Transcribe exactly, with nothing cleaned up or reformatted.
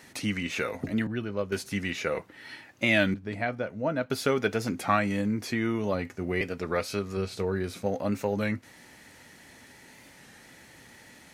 T V show, and you really love this T V show, and they have that one episode that doesn't tie into like the way that the rest of the story is full unfolding.